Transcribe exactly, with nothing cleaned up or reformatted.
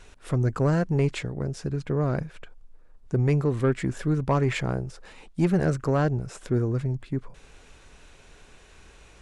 From the glad nature whence it is derived, the mingled virtue through the body shines, even as gladness through the living pupil.